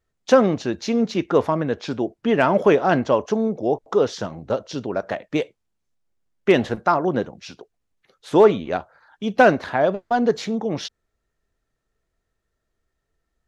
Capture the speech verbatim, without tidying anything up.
政治、经济各方面的制度必然会按照中国各省的制度来改变，变成大陆那种制度。所以呀、啊，一旦台湾的亲共